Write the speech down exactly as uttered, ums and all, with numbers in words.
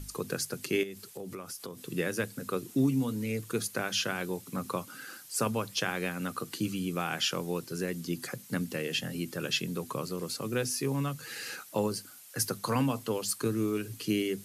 ezt a két oblasztot. Ugye ezeknek az úgymond népköztárságoknak a szabadságának a kivívása volt az egyik, hát nem teljesen hiteles indoka az orosz agressziónak, ahhoz ezt a Kramatorszk körül kép